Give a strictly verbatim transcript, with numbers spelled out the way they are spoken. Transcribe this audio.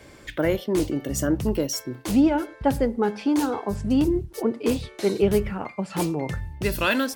sprechen mit interessanten Gästen. Wir, das sind Martina aus Wien und ich bin Erika aus Hamburg. Wir freuen uns,